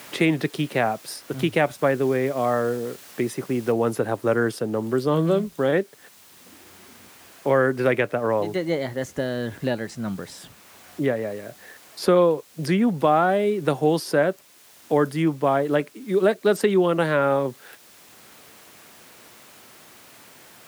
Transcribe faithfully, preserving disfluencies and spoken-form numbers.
change the keycaps. The mm. keycaps, by the way, are basically the ones that have letters and numbers on mm-hmm. them, right? Or did I get that wrong? Yeah, yeah, that's the letters and numbers. Yeah, yeah, yeah. So, do you buy the whole set, or do you buy like you? Let Let's say you want to have